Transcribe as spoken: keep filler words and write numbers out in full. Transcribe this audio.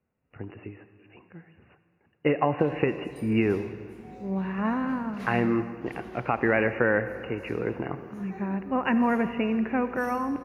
parentheses, fingers. It also fits you. Wow. I'm yeah, a copywriter for Kay Jewelers now. Oh my God. Well, I'm more of a Shane Co. girl.